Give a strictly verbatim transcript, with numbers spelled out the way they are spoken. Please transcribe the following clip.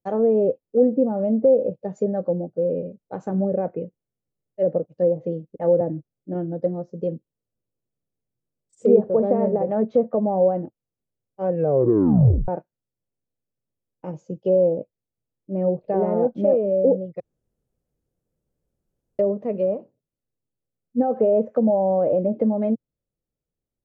tarde últimamente está siendo como que pasa muy rápido, pero porque estoy así, laburando, no, no tengo ese tiempo. Y Sí, después ya en la totalmente. noche es como, bueno, A la hora. así que me gusta, La noche me, en uh, mi casa. ¿Te gusta qué? no, que es como en este momento